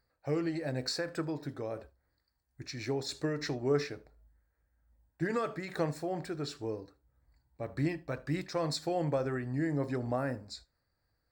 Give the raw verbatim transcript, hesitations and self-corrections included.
holy and acceptable to God, which is your spiritual worship. Do not be conformed to this world, but be, but be transformed by the renewing of your minds.